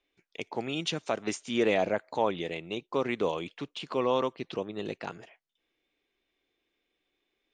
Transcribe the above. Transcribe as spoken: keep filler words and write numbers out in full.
e comincia a far vestire e a raccogliere nei corridoi tutti coloro che trovi nelle camere.